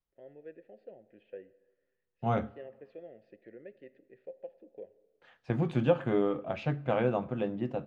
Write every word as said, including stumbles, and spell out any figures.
Un mauvais défenseur en plus, Shai. C'est ça Ouais. qui est impressionnant, c'est que le mec est, tout- est fort partout, quoi. C'est fou de se dire que à chaque période un peu de la N B A, t'as